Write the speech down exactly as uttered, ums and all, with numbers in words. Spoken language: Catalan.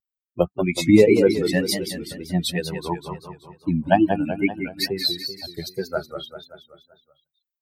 La policia i les agències d'intel·ligència d'Europa tindran garantit l'accés a aquestes dades.